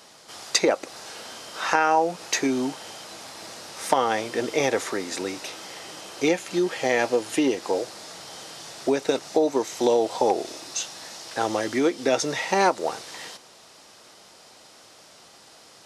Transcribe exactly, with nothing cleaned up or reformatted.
tip: how to find an antifreeze leak if you have a vehicle with an overflow hose. Now my Buick doesn't have one.